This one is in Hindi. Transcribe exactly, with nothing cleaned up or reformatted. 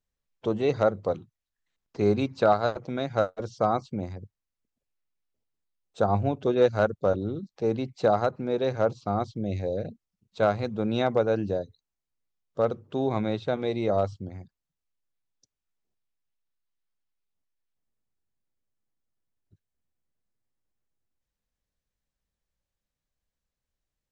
तुझे हर पल, तेरी चाहत में हर सांस में है। चाहूं तुझे हर पल, तेरी चाहत मेरे हर सांस में है। चाहे दुनिया बदल जाए, पर तू हमेशा मेरी आस में है।